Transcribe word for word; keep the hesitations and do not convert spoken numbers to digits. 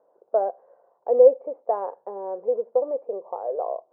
but I noticed that um, he was vomiting quite a lot.